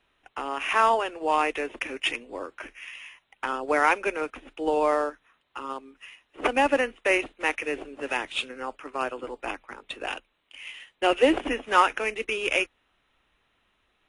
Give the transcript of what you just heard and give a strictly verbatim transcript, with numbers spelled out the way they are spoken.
uh, how and why does coaching work, uh, where I'm going to explore um, some evidence-based mechanisms of action, and I'll provide a little background to that. Now, this is not going to be a